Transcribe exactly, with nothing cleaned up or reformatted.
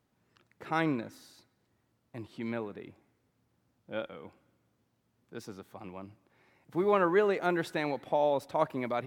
kindness, and humility. Uh-oh. This is a fun one. If we want to really understand what Paul is talking about,